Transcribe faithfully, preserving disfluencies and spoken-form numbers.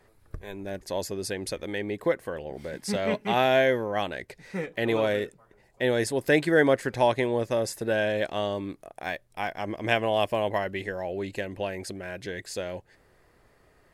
And that's also the same set that made me quit for a little bit. So ironic. Anyway, anyways, well, thank you very much for talking with us today. Um, I, I, I'm, I'm having a lot of fun. I'll probably be here all weekend playing some Magic. So